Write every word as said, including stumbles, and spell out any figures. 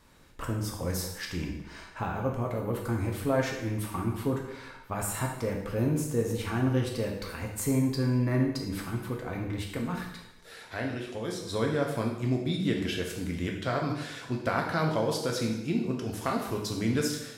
Prinz Reuß stehen. H R-Reporter Wolfgang Hetfleisch in Frankfurt. Was hat der Prinz, der sich Heinrich der Dreizehnte nennt, in Frankfurt eigentlich gemacht? Heinrich Reuß soll ja von Immobiliengeschäften gelebt haben und da kam raus, dass ihn in und um Frankfurt zumindest